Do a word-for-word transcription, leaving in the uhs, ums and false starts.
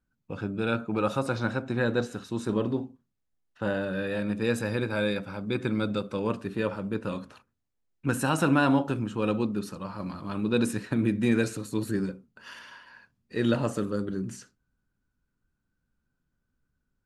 واخد بالك، وبالاخص عشان اخدت فيها درس خصوصي برضو. فيعني فهي سهلت عليا، فحبيت الماده، اتطورت فيها وحبيتها اكتر. بس حصل معايا موقف مش ولا بد بصراحه مع, مع المدرس اللي كان بيديني درس خصوصي ده. ايه اللي حصل بقى يا برنس؟